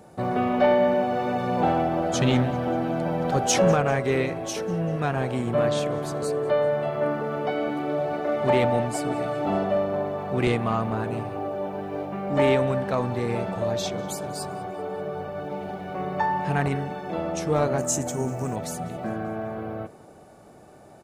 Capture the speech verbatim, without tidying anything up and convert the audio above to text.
주님, 더 충만하게 충만하게 임하시옵소서. 우리의 몸속에, 우리의 마음 안에, 우리의 영혼 가운데 거하시옵소서. 하나님, 주와 같이 좋은 분 없습니다.